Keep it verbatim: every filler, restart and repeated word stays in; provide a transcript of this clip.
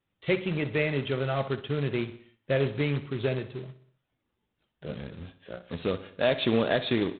taking advantage of an opportunity that is being presented to them. And so actually, actually,